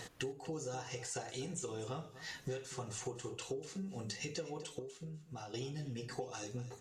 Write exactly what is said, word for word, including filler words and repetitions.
Docosahexaensäure wird von phototrophen und heterotrophen marinen Mikroalgen